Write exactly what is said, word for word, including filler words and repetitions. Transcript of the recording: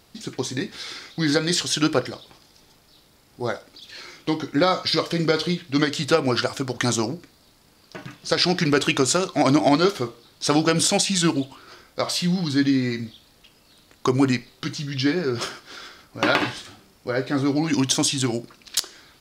ce procédé, vous les amenez sur ces deux pattes-là. Voilà. Donc là, je leur fais une batterie de Makita, moi je la refais pour quinze euros. Sachant qu'une batterie comme ça, en, en neuf, ça vaut quand même cent six euros. Alors si vous, vous avez des, comme moi, des petits budgets, euh, voilà, voilà, quinze euros au lieu de cent six euros.